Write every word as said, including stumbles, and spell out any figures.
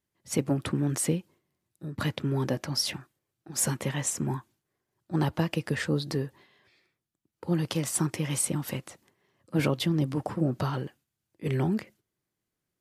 C'est bon, tout le monde sait, on prête moins d'attention, on s'intéresse moins. On n'a pas quelque chose de pour lequel s'intéresser en fait. Aujourd'hui, on est beaucoup, on parle une langue,